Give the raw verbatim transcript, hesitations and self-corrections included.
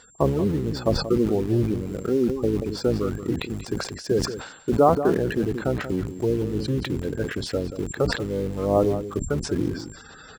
On leaving his hospitable Union in the early part of December eighteen sixty-six, the doctor entered a country where the Mazutu had exercised their customary marauding propensities.